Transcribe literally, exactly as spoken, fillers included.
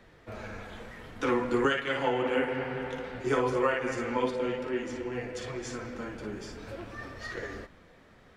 The, the record holder. He holds the records in the most thirty-threes. He ran twenty-seven thirty-threes. It's crazy.